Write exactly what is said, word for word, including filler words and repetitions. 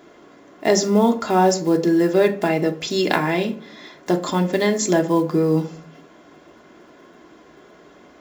as more cars were delivered by the P I the confidence level grew